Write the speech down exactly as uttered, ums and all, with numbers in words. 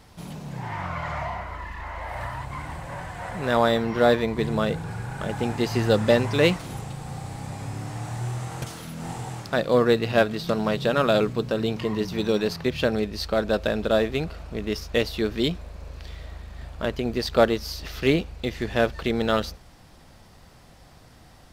Now I am driving with my, I think this is a Bentley. I already have this on my channel. I will put a link in this video description with this car that I am driving, with this S U V. I think this car is free if you have criminal